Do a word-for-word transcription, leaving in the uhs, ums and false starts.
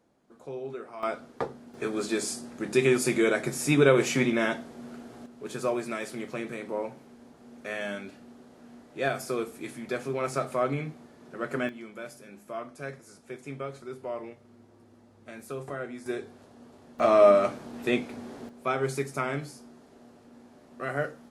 cold or hot. It was just ridiculously good. I could see what I was shooting at, which is always nice when you're playing paintball. And yeah, so if, if you definitely want to stop fogging, I recommend you invest in FogTech. This is fifteen bucks for this bottle. And so far I've used it, uh, I think, five or six times. Right here.